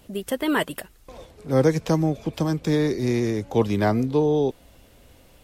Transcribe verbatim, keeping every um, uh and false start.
dicha temática. La verdad que estamos justamente eh, coordinando